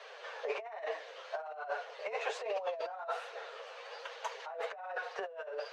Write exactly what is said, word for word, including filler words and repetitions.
Again, uh, interestingly enough, I've got uh,